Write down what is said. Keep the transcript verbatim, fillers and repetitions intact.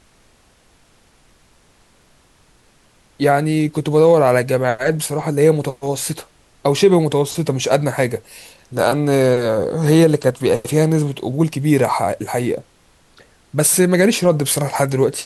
يعني كنت بدور على جامعات بصراحة اللي هي متوسطة أو شبه متوسطة، مش أدنى حاجة، لأن هي اللي كانت بيبقى فيها نسبة قبول كبيرة ح- الحقيقة. بس ما جاليش رد بصراحة لحد دلوقتي.